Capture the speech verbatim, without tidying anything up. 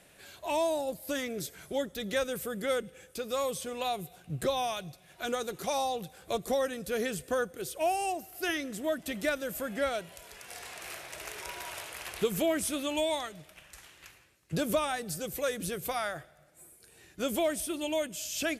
All things work together for good to those who love God and are the called according to his purpose. All things work together for good. The voice of the Lord divides the flames of fire. The voice of the Lord shakes